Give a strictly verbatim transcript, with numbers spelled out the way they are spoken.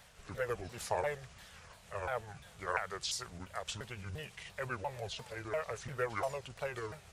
to be able to define um, yeah, that's absolutely unique. Everyone wants to play the I feel very honored to play the